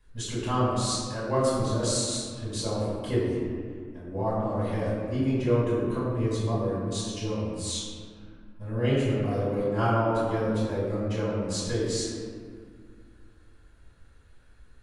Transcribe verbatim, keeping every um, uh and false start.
Mister Thomas at once possessed himself of Kitty and walked on ahead, leaving Joe to accompany his mother and Missus Jones. An arrangement, by the way, not altogether to that young gentleman's taste.